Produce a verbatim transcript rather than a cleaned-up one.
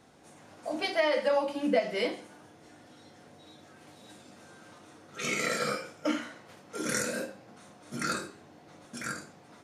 Kupię te The Walking Deady.